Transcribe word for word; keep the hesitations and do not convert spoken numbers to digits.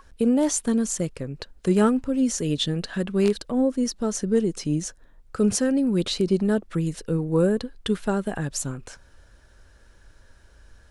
In less than a second, the young police agent had waived all these possibilities, concerning which he did not breathe a word to Father Absinthe.